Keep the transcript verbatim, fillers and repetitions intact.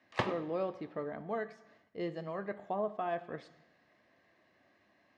our loyalty program works is in order to qualify for